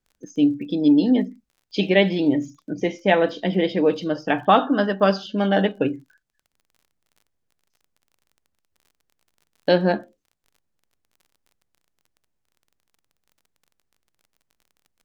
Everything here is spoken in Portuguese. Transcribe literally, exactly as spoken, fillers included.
assim, pequenininhas, tigradinhas. Não sei se ela, a Júlia chegou a te mostrar foto, mas eu posso te mandar depois. Aham.